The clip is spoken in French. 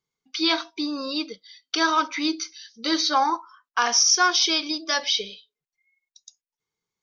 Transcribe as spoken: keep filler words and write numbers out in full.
Pierre Pinide, quarante-huit, deux cents à Saint-Chély-d'Apcher